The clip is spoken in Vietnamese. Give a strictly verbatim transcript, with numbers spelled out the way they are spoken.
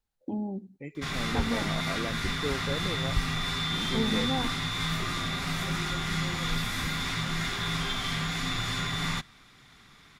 Ừm, Cái thứ hai là đúng mẹ rồi. họ họ làm chỉnh chu phết luôn á, chỉnh chu Ừm, đúng đẹp. rồi.